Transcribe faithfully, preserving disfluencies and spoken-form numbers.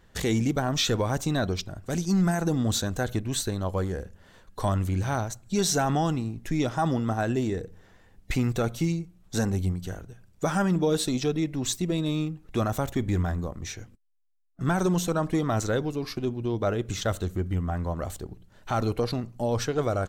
خیلی به هم شباهتی نداشتن، ولی این مرد مسن‌تر که دوست این آقای کانویل هست یه زمانی توی همون محله پینتاکی زندگی میکرده و همین باعث ایجاد یه دوستی بین این دو نفر توی بیرمنگام میشه. مرد مسترم توی مزرعه بزرگ شده بود و برای پیشرفتش به بیرمنگام رفته بود. هر دوتاشون عاشق ورق